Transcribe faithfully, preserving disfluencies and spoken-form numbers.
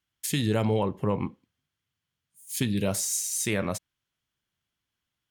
fyra mål på de fyra senaste.